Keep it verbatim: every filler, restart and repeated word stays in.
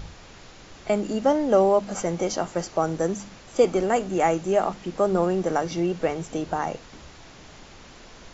An even lower percentage of respondents said they liked the idea of people knowing the luxury brands they buy.